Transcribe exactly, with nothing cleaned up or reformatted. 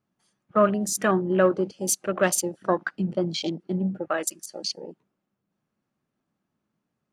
Rolling Stone lauded his progressive folk invention and improvising sorcery.